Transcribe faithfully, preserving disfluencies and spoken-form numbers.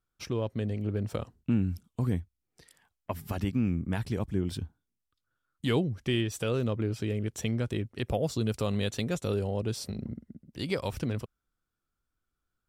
slået op med en enkelt ven før. Mm, okay. Og var det ikke en mærkelig oplevelse? Jo, det er stadig en oplevelse, jeg egentlig tænker. Det er et par år siden efterhånden, men jeg tænker stadig over det. Sådan, ikke ofte, men